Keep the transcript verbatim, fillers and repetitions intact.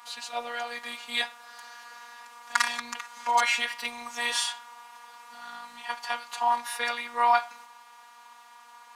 this other L E D here. And by shifting this, um, you have to have the time fairly right.